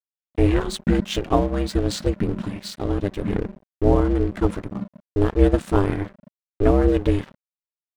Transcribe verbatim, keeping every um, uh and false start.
A housebed should always have a sleeping place allotted to him, warm and comfortable, not near the fire, nor in the damp.